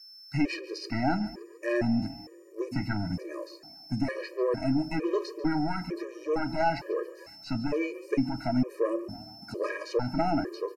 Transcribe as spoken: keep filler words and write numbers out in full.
patient to scan, and we take care of everything else. The dashboard, and it looks, we're working to your dashboard, so they think we're coming from class or economics or